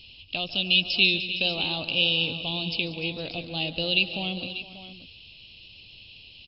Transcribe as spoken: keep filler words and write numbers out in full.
You also need to fill out a volunteer waiver of liability form.